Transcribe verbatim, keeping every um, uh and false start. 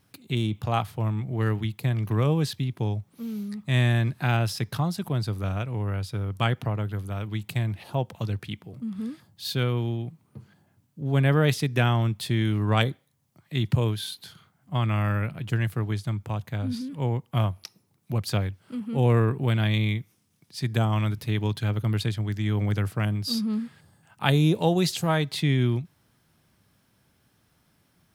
a platform where we can grow as people. Mm. And as a consequence of that, or as a byproduct of that, we can help other people. Mm-hmm. So whenever I sit down to write a post on our Journey for Wisdom podcast mm-hmm. or uh, website, mm-hmm. or when I sit down on the table to have a conversation with you and with our friends, mm-hmm. I always try to